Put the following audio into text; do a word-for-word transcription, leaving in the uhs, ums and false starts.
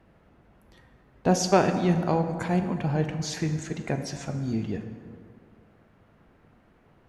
Das war in ihren Augen kein Unterhaltungsfilm für die ganze Familie.